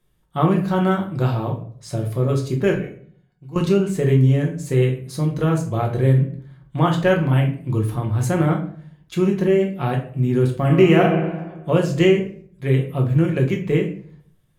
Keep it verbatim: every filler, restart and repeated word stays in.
ᱟᱢᱤᱨ ᱠᱷᱟᱱᱟᱜ ᱜᱟᱦᱟᱣ ᱥᱚᱨᱯᱷᱨᱳᱥ ᱪᱤᱛᱟᱹᱨ ᱨᱮ ᱜᱚᱡᱚᱞ ᱥᱮᱨᱮᱧᱤᱭᱟᱹ ᱥᱮ ᱥᱚᱱᱛᱨᱟᱥᱵᱟᱫ ᱨᱮᱱ ᱢᱟᱥᱴᱟᱨᱢᱟᱭᱤᱱᱰ ᱜᱩᱞᱯᱷᱟᱢ ᱦᱟᱥᱟᱱᱟᱜ ᱪᱩᱨᱤᱛ ᱨᱮ ᱟᱡ ᱱᱤᱨᱚᱡ ᱯᱟᱱᱰᱮᱭᱟᱜ ᱳᱭᱮᱹᱥᱰᱮ ᱨᱮ ᱚᱵᱷᱤᱱᱚᱭ ᱞᱟᱹᱜᱤᱫ ᱛᱮ